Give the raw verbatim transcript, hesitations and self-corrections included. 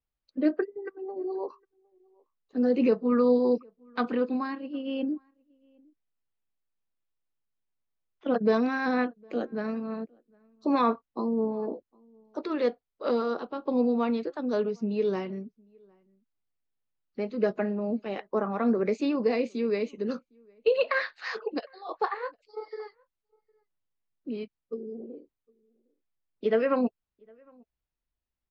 Udah penuh. Tanggal tiga puluh April kemarin. Telat banget, telat banget. Aku mau, mau aku tuh lihat eh, apa pengumumannya itu tanggal dua puluh sembilan. Dan itu udah penuh kayak orang-orang udah pada see you guys, see you guys itu loh. Ini apa? Aku nggak tahu apa-apa gitu. Ya tapi emang